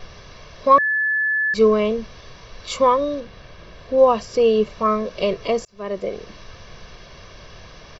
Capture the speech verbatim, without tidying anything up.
Huang Zhuan, Chuang Huasei Fang, and S. Varadhan.